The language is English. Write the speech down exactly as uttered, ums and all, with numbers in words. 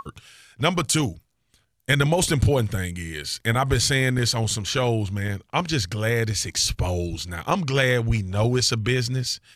Number two, and the most important thing is, and I've been saying this on some shows, man, I'm just glad it's exposed now. I'm glad we know it's a business.